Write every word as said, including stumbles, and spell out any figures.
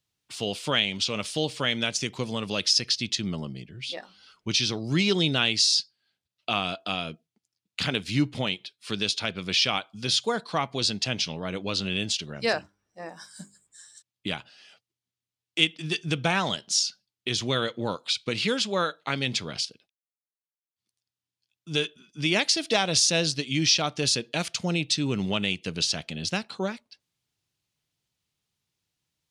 full frame. So in a full frame, that's the equivalent of like sixty-two millimeters, yeah. which is a really nice uh, uh, kind of viewpoint for this type of a shot. The square crop was intentional, right? It wasn't an Instagram yeah. thing. Yeah. Yeah. It, the, the balance is where it works. But here's where I'm interested. The, the E X I F data says that you shot this at f twenty-two and one eighth of a second. Is that correct?